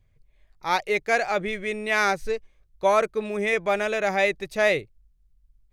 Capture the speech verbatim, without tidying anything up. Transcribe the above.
आ एकर अभिविन्यास कॉर्क मुँहे बनल रहैत छै।